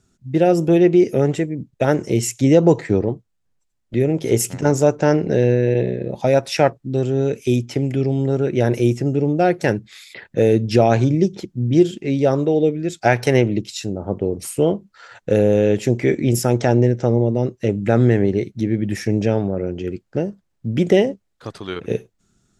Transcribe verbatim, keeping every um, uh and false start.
Biraz böyle bir önce bir ben eskiye bakıyorum. Diyorum ki Hı eskiden hı. zaten e, hayat şartları, eğitim durumları yani eğitim durum derken e, cahillik bir yanda olabilir. Erken evlilik için daha doğrusu. E, çünkü insan kendini tanımadan evlenmemeli gibi bir düşüncem var öncelikle. Bir de Katılıyorum.